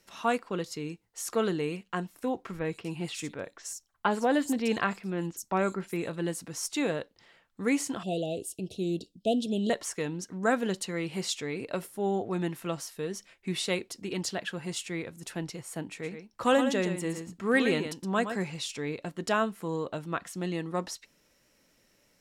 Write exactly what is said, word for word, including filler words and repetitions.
high-quality, scholarly and thought-provoking history books. As well as Nadine Ackerman's biography of Elizabeth Stuart, recent highlights include Benjamin Lipscomb's revelatory history of four women philosophers who shaped the intellectual history of the twentieth century, Colin, Colin Jones's, Jones's brilliant, brilliant microhistory of the downfall of Maximilian Robespierre,